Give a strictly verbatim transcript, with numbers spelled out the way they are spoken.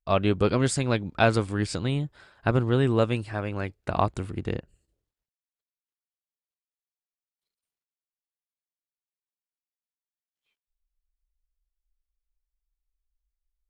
audiobook. I'm just saying, like, as of recently, I've been really loving having, like, the author read it.